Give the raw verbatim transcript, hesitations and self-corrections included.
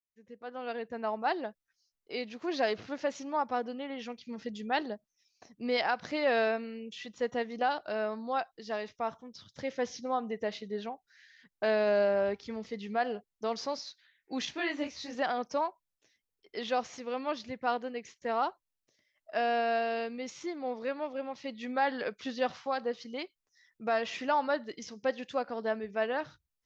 Ils étaient pas dans leur état normal. Et du coup, j'arrive plus facilement à pardonner les gens qui m'ont fait du mal. Mais après, euh, je suis de cet avis-là. Euh, moi, j'arrive par contre très facilement à me détacher des gens euh, qui m'ont fait du mal, dans le sens où je peux les excuser un temps, genre si vraiment je les pardonne, et cetera. Euh, mais s'ils m'ont vraiment, vraiment fait du mal plusieurs fois d'affilée, bah, je suis là en mode, ils sont pas du tout accordés à mes valeurs.